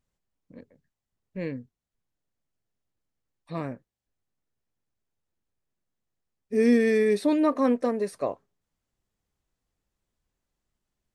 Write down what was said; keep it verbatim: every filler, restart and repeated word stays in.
うん。はい。ええ、そんな簡単ですか？